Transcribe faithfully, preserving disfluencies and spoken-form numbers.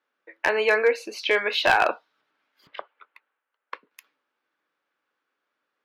and a younger sister, Michelle.